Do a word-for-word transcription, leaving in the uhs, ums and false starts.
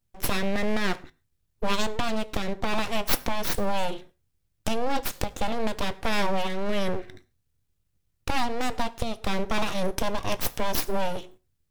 cam manok wek idonj i Kampala expressway di ngwec pa kilomita apar wiye angwen. Ka imate ki i Kampala Entebbe expressway